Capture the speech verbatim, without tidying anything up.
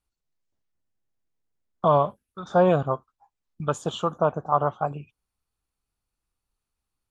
اه، فيهرب، بس الشرطة هتتعرف عليه.